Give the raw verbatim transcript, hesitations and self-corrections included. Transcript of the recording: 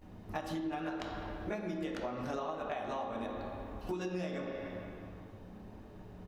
อาทิตย์นั้นอะแม่งมีเจ็ดวันทะเลาะกันแปดรอบเลยเนี่ยกูจะเหนื่อยกับ